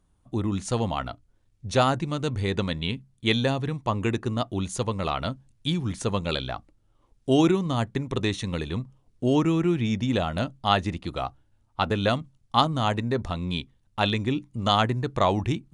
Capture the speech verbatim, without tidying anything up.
ഒരു ഉത്സവമാണ്. ജാതിമത ഭേദമന്യേ എല്ലാവരും പങ്കെടുക്കുന്ന ഉത്സവങ്ങളാണ് ഈ ഉത്സവങ്ങളെല്ലാം. ഓരോ നാട്ടിൻ പ്രദേശങ്ങളിലും ഓരോരോ രീതിയിലാണ് ആചരിക്കുക. അതെല്ലാം ആ നാടിന്റെ ഭംഗി അല്ലെങ്കിൽ നാടിന്റെ പ്രൗഢി